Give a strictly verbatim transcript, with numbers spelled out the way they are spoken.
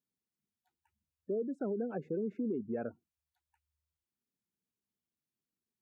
Ɗaya bisa hudun ashirin shi ne biyar.